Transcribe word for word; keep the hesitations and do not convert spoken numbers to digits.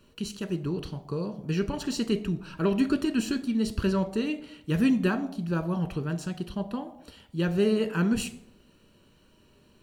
Qu'est-ce qu'il y avait d'autre encore? Mais je pense que c'était tout. Alors du côté de ceux qui venaient se présenter, il y avait une dame qui devait avoir entre vingt-cinq et trente ans. Il y avait un monsieur...